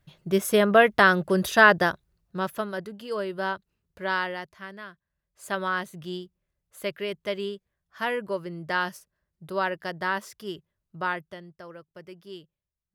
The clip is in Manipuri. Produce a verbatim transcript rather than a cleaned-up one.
ꯗꯤꯁꯦꯝꯕꯔ ꯇꯥꯡ ꯀꯨꯟꯊ꯭ꯔꯥꯗ ꯃꯐꯝ ꯑꯗꯨꯒꯤ ꯑꯣꯏꯕ ꯄ꯭ꯔꯥꯔꯊꯅꯥ ꯁꯃꯥꯖꯒꯤ ꯁꯦꯀ꯭ꯔꯦꯇꯔꯤ ꯍꯔꯒꯣꯕꯤꯟ ꯗꯥꯁ ꯗ꯭ꯋꯥꯔꯀꯗꯥꯁꯀꯤ ꯕꯥꯔꯇꯟ ꯇꯧꯔꯛꯄꯗꯒꯤ